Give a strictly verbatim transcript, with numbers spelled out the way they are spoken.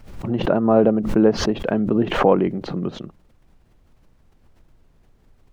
noch nicht einmal damit belästigt, einen Bericht vorlegen zu müssen.